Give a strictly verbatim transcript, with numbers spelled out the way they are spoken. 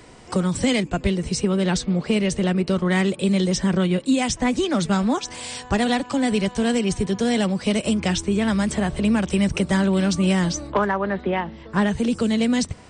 conocer el papel decisivo de las mujeres del ámbito rural en el desarrollo. Y hasta allí nos vamos para hablar con la directora del Instituto de la Mujer en Castilla-La Mancha, Araceli Martínez. ¿Qué tal? Buenos días. Hola, buenos días. Araceli, con el lema